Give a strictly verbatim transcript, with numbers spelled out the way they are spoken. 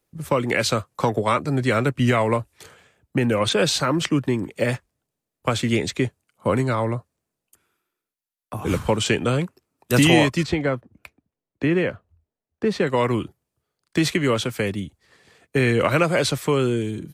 befolkningen, altså konkurrenterne, de andre biavlere, men også af sammenslutningen af brasilianske honningavlere. Oh. Eller producenter, ikke? Jeg de, tror... de tænker, det der, det ser godt ud. Det skal vi også have fat i. Øh, og han har altså fået